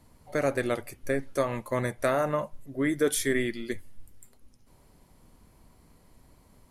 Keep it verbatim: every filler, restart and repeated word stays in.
Opera dell'architetto anconetano Guido Cirilli.